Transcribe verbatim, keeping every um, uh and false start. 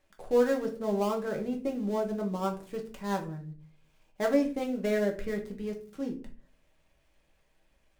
quarter was no longer anything more than a monstrous cavern. Everything there appeared to be asleep.